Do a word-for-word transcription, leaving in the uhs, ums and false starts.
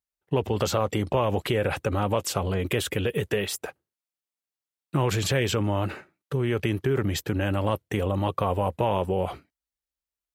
Lopulta saatiin Paavo kierähtämään vatsalleen keskelle eteistä. Nousin seisomaan, tuijotin tyrmistyneenä lattialla makaavaa Paavoa